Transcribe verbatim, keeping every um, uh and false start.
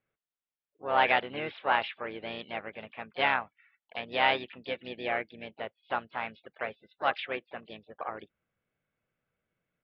Well, I got a news flash for you. They ain't never going to come down. And yeah, you can give me the argument that sometimes the prices fluctuate. Some games have already